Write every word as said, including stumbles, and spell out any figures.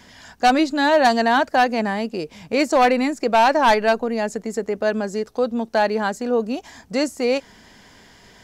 commissioner Ranganath का कहना है कि इस ऑर्डिनेंस के बाद हाइड्रा को रियासती सतह पर मजीद खुद मुख्तारी हासिल होगी, जिससे